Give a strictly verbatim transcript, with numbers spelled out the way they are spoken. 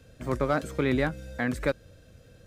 photo का इसको ले लिया एंड इसके